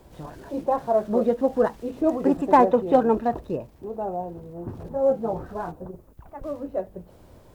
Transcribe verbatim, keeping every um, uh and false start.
I так хорошо. Будет аккуратно. Притекает, то все равно платке. Ну давай, давай. Да вот нож вам. Какой вы сейчас